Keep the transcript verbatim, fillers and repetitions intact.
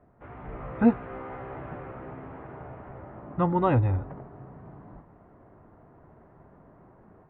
え？なんもないよね。